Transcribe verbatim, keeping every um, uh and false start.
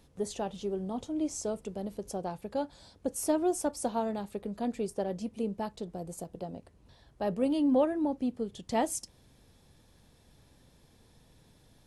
This strategy will not only serve to benefit South Africa, but several sub-Saharan African countries that are deeply impacted by this epidemic. By bringing more and more people to test,